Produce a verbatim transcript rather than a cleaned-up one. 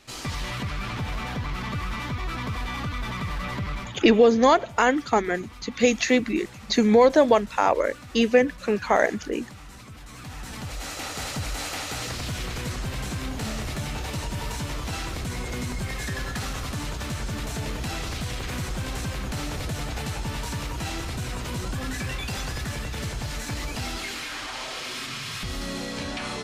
It was not uncommon to pay tribute to more than one power, even concurrently.